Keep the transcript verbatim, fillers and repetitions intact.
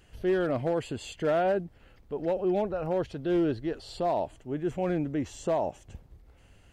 fear in a horse's stride, but what we want that horse to do is get soft. We just want him to be soft.